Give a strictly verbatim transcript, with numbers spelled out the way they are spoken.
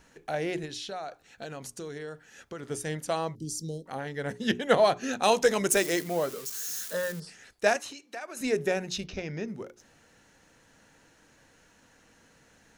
I hit his shot and I'm still here. But at the same time, be smart. I ain't gonna, you know, I, I don't think I'm gonna take eight more of those. And that he, that was the advantage he came in with.